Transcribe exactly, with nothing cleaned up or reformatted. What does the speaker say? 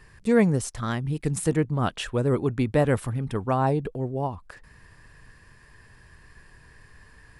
During this time he considered much whether it would be better for him to ride or walk.